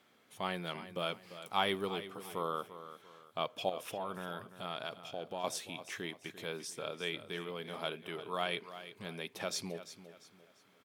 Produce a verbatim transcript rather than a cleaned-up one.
find them. But I really prefer uh, Paul Farner uh, at Paul Boss Heat Treat because uh, they, they really know how to do it right, and they test multiple